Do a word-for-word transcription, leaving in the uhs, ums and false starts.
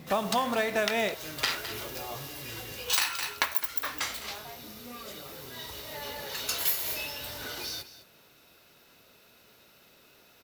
Come home right away.